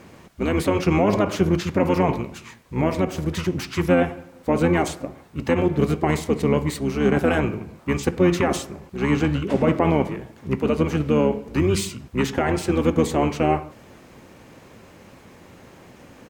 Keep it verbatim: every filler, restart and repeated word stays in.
Wynajmu sądczy można przywrócić praworządność, można przywrócić uczciwe władze miasta. I temu, drodzy Państwo, celowi służy referendum. Więc chcę powiedzieć jasno, że jeżeli obaj panowie nie podadzą się do dymisji, mieszkańcy Nowego Sącza